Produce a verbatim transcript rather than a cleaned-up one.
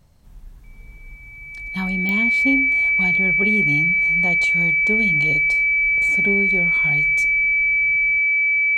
Now imagine while you're breathing that you're doing it through your heart.